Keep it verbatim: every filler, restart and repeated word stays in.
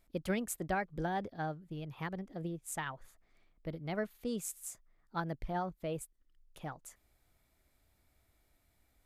It drinks the dark blood of the inhabitant of the south, but it never feasts on the pale-faced Celt.